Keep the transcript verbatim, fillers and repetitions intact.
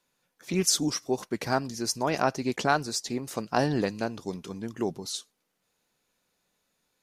Viel Zuspruch bekam dieses neuartige Clansystem von allen Ländern rund um den Globus.